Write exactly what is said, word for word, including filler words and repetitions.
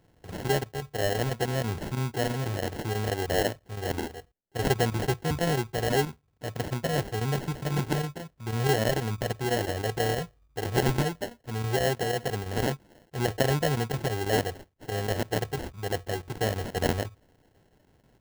ciertas cadena permanente en la la representación del Taray representa la segunda cifra más alta de un lugar en un partido de la década, tercera más alta anunciada que va a terminar en las cuarenta minutos regulares, según las partes de la estadística venezolana.